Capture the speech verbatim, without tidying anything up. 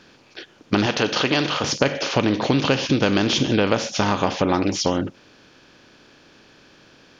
Man hätte dringend Respekt vor den Grundrechten der Menschen in der Westsahara verlangen sollen.